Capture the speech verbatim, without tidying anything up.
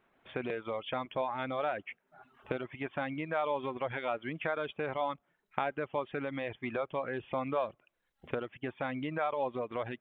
سه هزار شم تا انارک. ترافیک سنگین در آزادراه قزوین کرج تهران حد فاصله مهرویلا تا استاندارد. ترافیک سنگین در آزادراه